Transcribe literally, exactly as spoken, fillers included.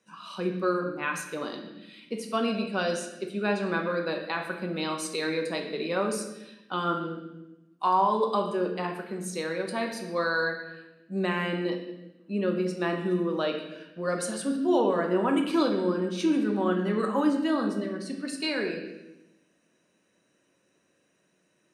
hyper masculine. It's funny because if you guys remember the African male stereotype videos, um, all of the African stereotypes were men, you know, these men who were like, were obsessed with war and they wanted to kill everyone and shoot everyone and they were always villains and they were super scary.